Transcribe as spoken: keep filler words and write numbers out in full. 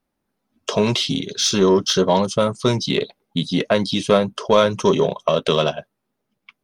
酮体是由脂肪酸分解以及氨基酸脱氨作用而得来。